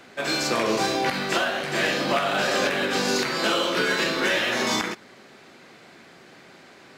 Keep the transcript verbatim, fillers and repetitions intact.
So black and white and silver and red.